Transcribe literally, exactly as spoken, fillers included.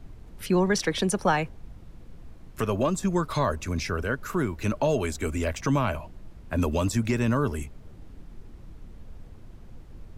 Fuel restrictions apply. For the ones who work hard to ensure their crew can always go the extra mile, and the ones who get in early